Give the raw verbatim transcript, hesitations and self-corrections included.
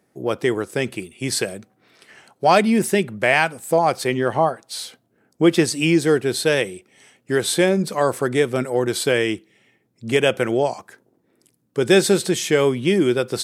what they were thinking. He said, "Why do you think bad thoughts in your hearts? Which is easier to say, 'Your sins are forgiven,' or to say, 'Get up and walk'? But this is to show you that the